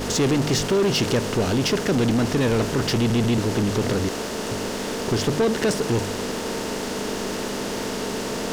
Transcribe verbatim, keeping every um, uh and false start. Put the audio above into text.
sia eventi storici che attuali, cercando di mantenere l'approccio di dico che mi contraddice. Questo podcast lo